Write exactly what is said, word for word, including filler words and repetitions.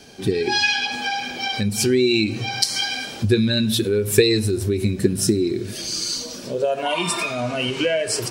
Jade. In three dimension, phases we can conceive. Вот одна истина, она является в